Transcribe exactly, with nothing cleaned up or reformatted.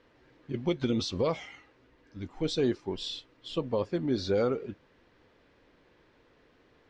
Yewwi-d lmesbeḥ deg ufus ayeffus, ṣubbeɣ timizar n